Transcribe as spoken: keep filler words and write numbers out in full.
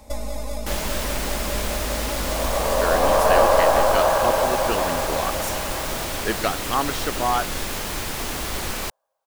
Say, okay, they've got a couple of building blocks. They've got Thomas Chabot